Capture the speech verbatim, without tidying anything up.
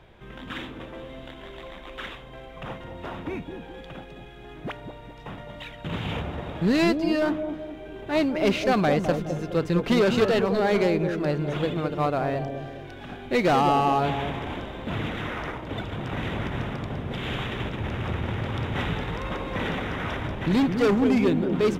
Seht ihr? Ein echter Meister für die Situation. Okay, ich hätte einfach nur ein Eiger geschmeißen. Das fällt mir mal gerade ein. Egal. Link der Hooligan mit dem Baseball.